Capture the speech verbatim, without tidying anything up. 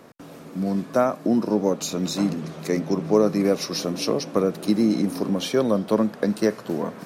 Muntar un robot senzill que incorpora diversos sensors per adquirir informació en l'entorn en què actua.